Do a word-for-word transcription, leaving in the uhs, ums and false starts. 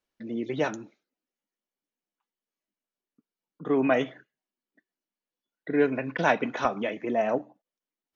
นี้หรือยังรู้ไหมเรื่องนั้นกลายเป็นข่าวใหญ่ไปแล้ว